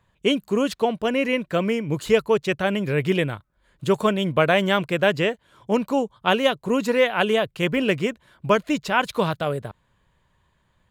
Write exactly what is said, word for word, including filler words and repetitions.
ᱤᱧ cruise company ᱨᱤᱱ ᱠᱟᱹᱢᱤ ᱢᱩᱠᱷᱤᱭᱟᱹ ᱠᱚ ᱪᱮᱛᱟᱱᱤᱧ ᱨᱟᱹᱜᱤ ᱞᱮᱱᱟ ᱡᱚᱠᱷᱚᱱ ᱤᱧ ᱵᱟᱰᱟᱭ ᱧᱟᱢ ᱠᱮᱫᱟ ᱡᱮ ᱩᱱᱠᱩ ᱟᱞᱮᱭᱟᱜ ᱠᱨᱩᱡᱽ ᱨᱮ ᱟᱞᱮᱭᱟᱜ ᱠᱮᱵᱤᱱ ᱞᱟᱹᱜᱤᱫ ᱵᱟᱹᱲᱛᱤ ᱪᱟᱨᱡᱽ ᱠᱚ ᱦᱟᱛᱟᱣ ᱮᱫᱟ ᱾